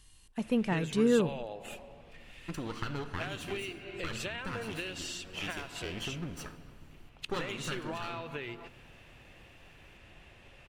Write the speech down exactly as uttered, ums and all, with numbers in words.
I think I do. As we examine this passage, J C Ryle, the